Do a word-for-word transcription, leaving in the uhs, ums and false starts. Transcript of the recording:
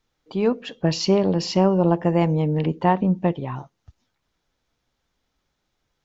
Etíops va ser la seu de l'Acadèmia Militar Imperial.